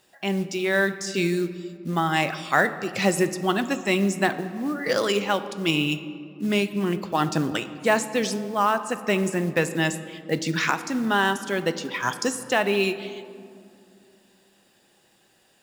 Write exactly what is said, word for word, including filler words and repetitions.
and dear to my heart because it's one of the things that really helped me make my quantum leap. Yes, there's lots of things in business that you have to master, that you have to study,